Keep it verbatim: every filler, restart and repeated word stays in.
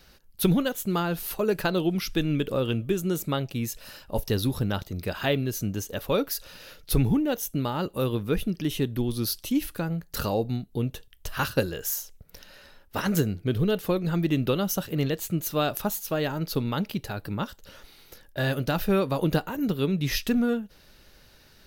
Zum hundertsten Mal volle Kanne rumspinnen mit euren Business Monkeys auf der Suche nach den Geheimnissen des Erfolgs. Zum hundertsten Mal eure wöchentliche Dosis Tiefgang, Trauben und Tacheles. Wahnsinn, mit hundert Folgen haben wir den Donnerstag in den letzten zwei, fast zwei Jahren zum Monkey-Tag gemacht. Äh, und dafür war unter anderem die Stimme